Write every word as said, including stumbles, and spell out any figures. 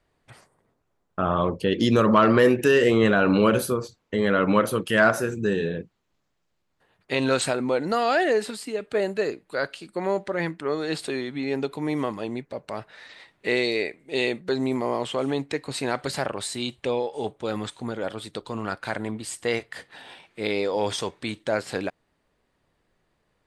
Ah, ok. Y normalmente en el almuerzo, en el almuerzo, ¿qué haces de... En los almuerzos, no, eso sí depende. Aquí como por ejemplo estoy viviendo con mi mamá y mi papá, eh, eh, pues mi mamá usualmente cocina pues arrocito o podemos comer arrocito con una carne en bistec eh, o sopitas.